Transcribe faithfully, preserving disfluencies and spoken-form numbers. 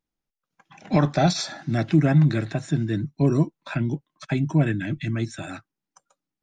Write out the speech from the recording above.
Hortaz, naturan gertatzen den oro Jainkoaren emaitza da.